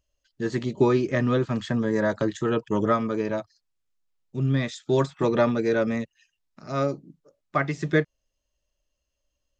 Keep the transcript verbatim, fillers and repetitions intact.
जैसे कि कोई एनुअल फंक्शन वगैरह, कल्चरल प्रोग्राम वगैरह, उनमें स्पोर्ट्स प्रोग्राम वगैरह में पार्टिसिपेट